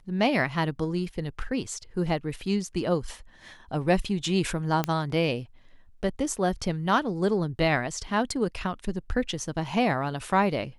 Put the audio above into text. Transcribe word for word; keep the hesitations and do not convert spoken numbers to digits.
The mayor had a belief in a priest who had refused the oath, a refugee from La Vendée, but this left him not a little embarrassed how to account for the purchase of a hare on a Friday.